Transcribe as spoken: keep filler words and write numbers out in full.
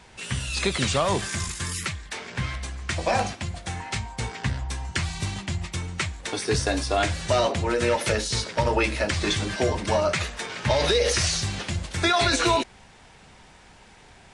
It's good control. Not bad. What's this then, Si? Well, we're in the office on a weekend to do some important work. Oh, this! The office called...